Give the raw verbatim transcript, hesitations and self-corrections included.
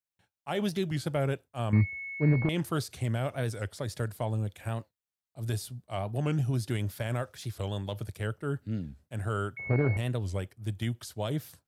I was dubious about it. Um, when the game first came out, I was actually started following an account of this uh, woman who was doing fan art because she fell in love with the character, mm. and her Twitter handle was like the Duke's wife.